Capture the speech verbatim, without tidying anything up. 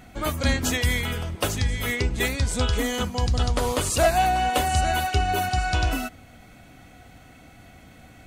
Na frente, te diz o que é bom pra você.